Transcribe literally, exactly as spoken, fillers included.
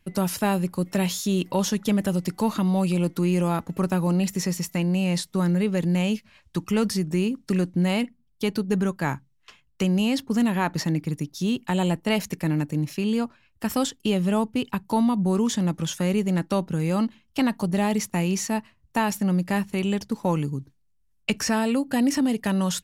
το αυθάδικο, τραχή, όσο και μεταδοτικό χαμόγελο του ήρωα που πρωταγωνίστησε στις ταινίες του Ανρί Βερνέιγ, του Κλοντ Ζιντί, του Λοτνέρ και του Ντεμπροκά. Ταινίες που δεν αγάπησαν οι κριτικοί, αλλά λατρεύτηκαν ανά την Ιφίλιο, καθώς η Ευρώπη ακόμα μπορούσε να προσφέρει δυνατό προϊόν και να κοντράρει στα ίσα τα αστυνομικά θρίλερ του Χόλιγουντ. Εξάλλου, κανείς Αμερικανός